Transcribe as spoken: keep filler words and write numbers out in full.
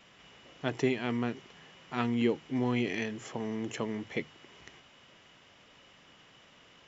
Atin Amat Ang Yoke Mooi and Fong Chong Pik